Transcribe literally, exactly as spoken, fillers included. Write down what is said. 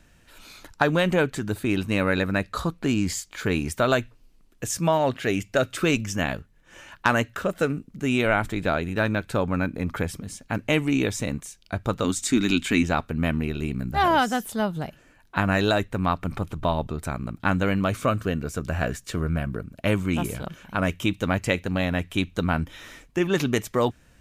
I went out to the field near where I live and I cut these trees. They're like small trees, they're twigs now. And I cut them the year after he died. He died in October and in Christmas. And every year since, I put those two little trees up in memory of Liam in the oh, house. Oh, that's lovely. And I light them up and put the baubles on them. And they're in my front windows of the house to remember him every that's year. Lovely. And I keep them, I take them away and I keep them. And they've little bits broke.